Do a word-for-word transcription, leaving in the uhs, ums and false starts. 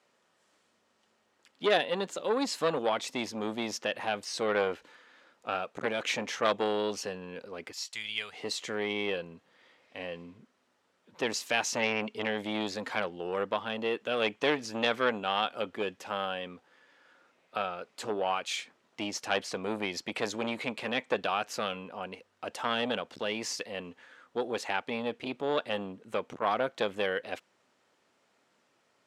Yeah, and it's always fun to watch these movies that have sort of uh, production troubles and like a studio history and and there's fascinating interviews and kind of lore behind it. That like there's never not a good time uh, to watch these types of movies because when you can connect the dots on on a time and a place and what was happening to people and the product of their